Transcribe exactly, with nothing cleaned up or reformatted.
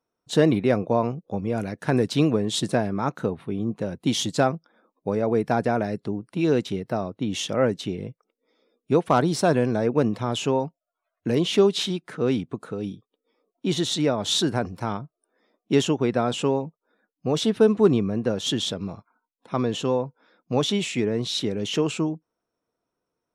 真理亮光，我们要来看的经文是在马可福音的第十章，我要为大家来读第二节到第十二节。有法利赛人来问他说，人休妻可以不可以？意思是要试探他。耶稣回答说，摩西吩咐你们的是什么？他们说，摩西许人写了休书，